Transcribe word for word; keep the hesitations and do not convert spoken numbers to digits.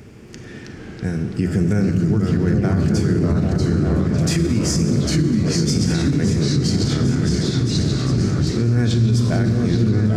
And you can then work your way back to two D scene. two D scene. Imagine this back.